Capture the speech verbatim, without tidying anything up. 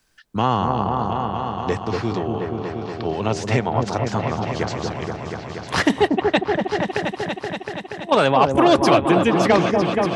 まあ、レッドフードと同じテーマを扱ってたのかなという気がしましたね。そうだね、まあ、アプローチは全然違う。